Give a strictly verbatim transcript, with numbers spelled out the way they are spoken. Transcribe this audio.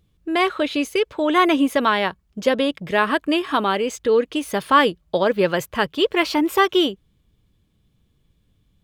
मैं खुशी से फूला नहीं समाया जब एक ग्राहक ने हमारे स्टोर की सफाई और व्यवस्था की प्रशंसा की।